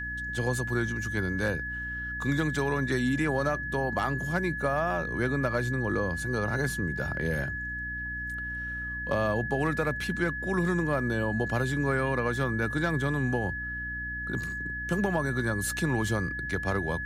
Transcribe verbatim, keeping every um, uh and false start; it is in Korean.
적어서 보내주면 좋겠는데 긍정적으로 이제 일이 워낙 또 많고 하니까 외근 나가시는 걸로 생각을 하겠습니다. 예. 아, 오빠 오늘따라 피부에 꿀 흐르는 것 같네요. 뭐 바르신 거요? 라고 하셨는데 그냥 저는 뭐 그냥 평범하게 그냥 스킨 로션 이렇게 바르고 왔고